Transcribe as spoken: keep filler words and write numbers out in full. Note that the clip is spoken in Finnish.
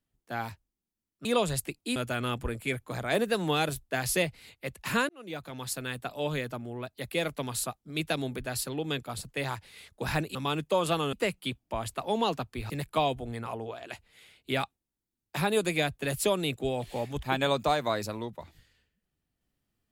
tää iloisesti tämä naapurin kirkkoherra. Eniten mua ärsyttää se, että hän on jakamassa näitä ohjeita mulle ja kertomassa, mitä mun pitäisi sen lumen kanssa tehdä, kun hän, mä nyt oon sanonut, että kippaa sitä omalta pihaa sinne kaupungin alueelle. Ja hän jotenkin ajattelee, että se on niin kuin ok. Mutta hänellä on taivaan isän lupa.